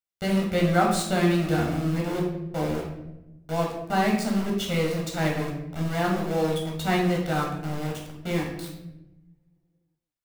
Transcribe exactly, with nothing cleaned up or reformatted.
There had been rough stone done in the middle of the floor, while the flags under the chairs and table and round the walls retained their dark and orange appearance.